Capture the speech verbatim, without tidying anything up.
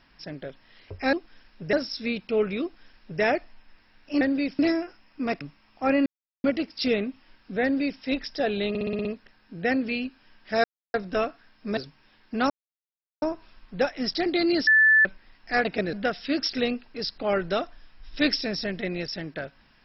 center. As, as we told you that in, when we in a mechanism or in a arithmetic chain, when we fixed a link, then we have the mechanism. Now the instantaneous center at mechanism, the fixed link is called the fixed instantaneous center.